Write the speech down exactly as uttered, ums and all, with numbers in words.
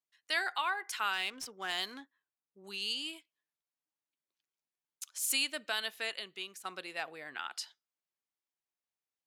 There are times when we see the benefit in being somebody that we are not.